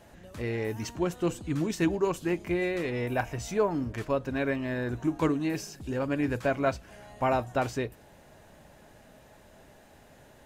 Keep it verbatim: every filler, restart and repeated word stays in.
eh, dispuestos y muy seguros de que eh, la cesión que pueda tener en el club coruñés le va a venir de perlas para adaptarse